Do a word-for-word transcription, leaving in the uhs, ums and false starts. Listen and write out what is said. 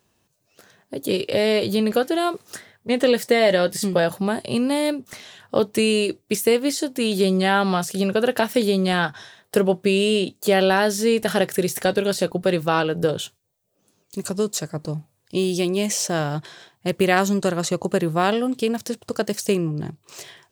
Okay. Ε, γενικότερα, μια τελευταία ερώτηση mm. που έχουμε είναι ότι πιστεύεις ότι η γενιά μας και γενικότερα κάθε γενιά τροποποιεί και αλλάζει τα χαρακτηριστικά του εργασιακού περιβάλλοντος? εκατό τοις εκατό. Οι γενιές α, επηρεάζουν το εργασιακό περιβάλλον και είναι αυτές που το κατευθύνουν.